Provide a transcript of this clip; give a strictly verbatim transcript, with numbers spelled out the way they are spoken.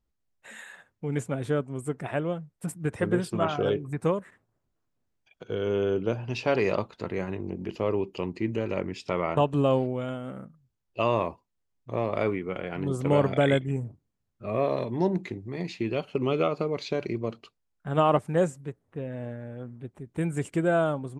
ونسمع شوية مزيكا حلوة. تس- بتحب ونسمع تسمع شوية. جيتار؟ أه لا، احنا شرقي اكتر يعني من الجيتار والتنطيط ده، لا مش تبعنا. طبلة اه. اه قوي بقى يعني انت ومزمار بقى إيه؟ بلدي. اه ممكن ماشي، داخل ما ده يعتبر شرقي برضه. انا اعرف ناس بت بتنزل كده